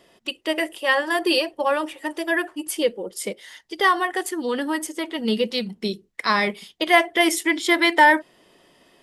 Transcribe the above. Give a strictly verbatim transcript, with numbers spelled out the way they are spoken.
দিকটাকে খেয়াল না দিয়ে বরং সেখান থেকে আরো পিছিয়ে পড়ছে, যেটা আমার কাছে মনে হয়েছে যে একটা নেগেটিভ দিক। আর এটা একটা স্টুডেন্ট হিসেবে তার